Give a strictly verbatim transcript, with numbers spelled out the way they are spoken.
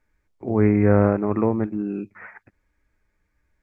ونقول لهم ال...